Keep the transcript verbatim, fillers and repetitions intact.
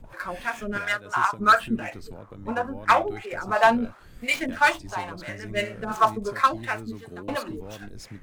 verkauft hast, sondern ja, mehr so eine Art Merchandise. Und das ist auch okay, aber dann nicht enttäuscht sein am Ende, wenn das, was du gekauft hast, nicht in deinem Leben ist.